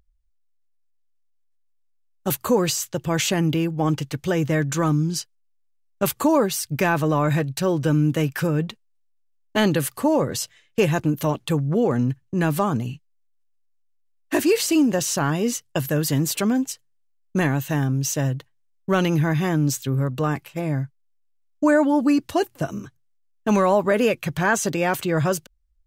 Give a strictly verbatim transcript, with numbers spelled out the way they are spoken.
Of course the Parshendi wanted to play their drums. Of course Gavilar had told them they could. And of course he hadn't thought to warn Navani. "Have you seen the size of those instruments?" Maratham said, running her hands through her black hair. "Where will we put them? And we're already at capacity after your husband